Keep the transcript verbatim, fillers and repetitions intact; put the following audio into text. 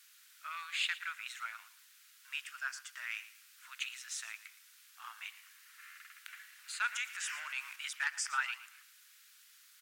O Shepherd of Israel, meet with us today for Jesus' sake. Amen. The subject this morning is backsliding.